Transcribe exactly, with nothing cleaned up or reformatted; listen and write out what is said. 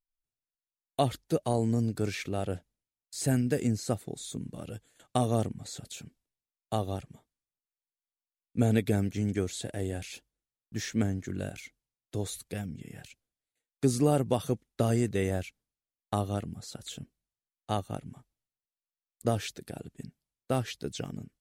Artdı alnın qırışları, səndə insaf olsun barı, ağarma saçım, ağarma. Məni qəmgin görsə əgər, düşmən gülər, dost qəm yeyər. Qızlar baxıb dayı deyər, ağarma saçım, ağarma. Daşdı qəlbin, daşdı canın,